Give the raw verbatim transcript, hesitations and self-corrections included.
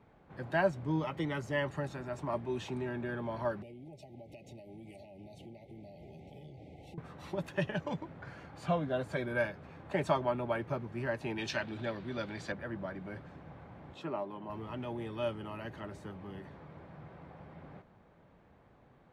If that's Boo, I think that's Zan Princess. That's my boo. She near and dear to my heart, baby. We're gonna talk about that tonight when we get home. That's we not we not what the hell? What the hell? That's all we gotta say to that. Can't talk about nobody publicly here at T N N Trap News Network. We love and accept everybody, but chill out, little mama. I know we in love and all that kind of stuff, but